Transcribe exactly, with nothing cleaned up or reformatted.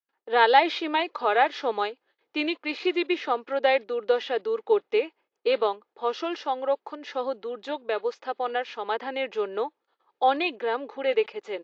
রালায়সীমায় খরার সময় তিনি কৃষিজীবী সম্প্রদায়ের দুর্দশা দূর করতে এবং ফসল সংরক্ষণ সহ দুর্যোগ ব্যবস্থাপনার সমাধানের জন্য অনেক গ্রাম ঘুরে দেখেছেন।